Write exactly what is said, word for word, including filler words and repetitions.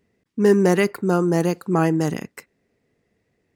Memetic, Melmetic, Mimetic.